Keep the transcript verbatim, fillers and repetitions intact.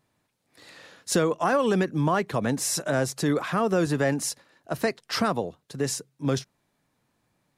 So I will limit my comments as to how those events affect travel to this most